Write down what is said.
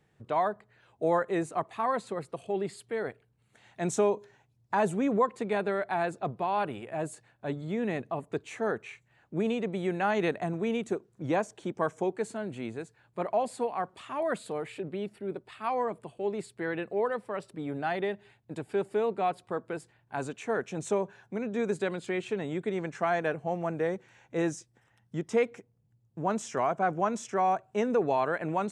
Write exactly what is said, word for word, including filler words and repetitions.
dark, or is our power source the Holy Spirit? And so as we work together as a body, as a unit of the church, we need to be united, and we need to, yes, keep our focus on Jesus, but also our power source should be through the power of the Holy Spirit in order for us to be united and to fulfill God's purpose as a church. And so I'm going to do this demonstration, and you can even try it at home one day, is you take one straw. If I have one straw in the water and one